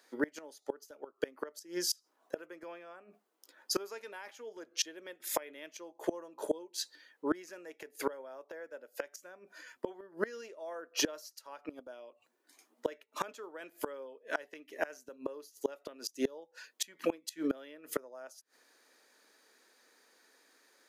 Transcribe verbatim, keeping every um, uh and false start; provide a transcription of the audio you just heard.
regional sports network bankruptcies that have been going on. So there's like an actual legitimate financial, quote-unquote, reason they could throw out there that affects them. But we really are just talking about, like, Hunter Renfroe, I think, has the most left on his deal, two point two million dollars for the last